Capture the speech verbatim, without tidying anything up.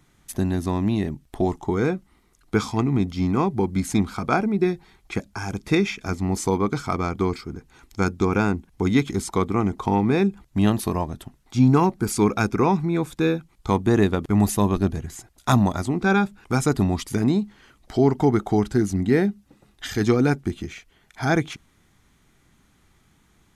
نظامی پرکوه به خانم جینا با بیسیم خبر میده که ارتش از مسابقه خبردار شده و دارن با یک اسکادران کامل میان سراغتون. جینا به سرعت راه میفته تا بره و به مسابقه برسه، اما از اون طرف وسط مشتزنی پورکو به کورتز میگه خجالت بکش، هر کی